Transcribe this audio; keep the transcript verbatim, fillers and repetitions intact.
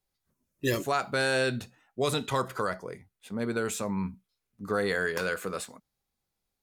Yeah. Flatbed wasn't tarped correctly. So maybe there's some gray area there for this one.